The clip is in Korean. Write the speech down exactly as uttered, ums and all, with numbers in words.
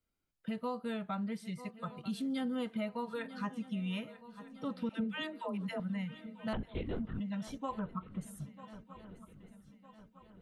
백억을 만들 수 있을 것 같아. 이십 년 후에 백억을 가지기 위해 또 돈을 불릴 거기 때문에 나는 일 년 분당 십억을 받겠어.